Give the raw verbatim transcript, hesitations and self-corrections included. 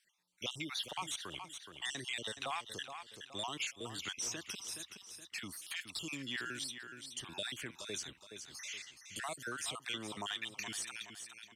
that he was fostering, and he had adopted, launched or has been sentenced to fifteen years to life in prison. Drivers are being reminded to